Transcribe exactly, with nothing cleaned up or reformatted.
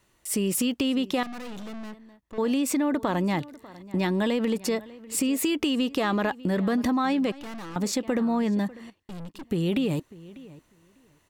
C C T V camera ഇല്ലെന്ന് പോലീസിനോട് പറഞ്ഞാൽ ഞങ്ങളെ വിളിച്ച് C C T V camera നിർബന്ധമായും വെക്കാൻ ആവശ്യപ്പെടുമോ എന്ന് എനിക്ക് പേടിയായി.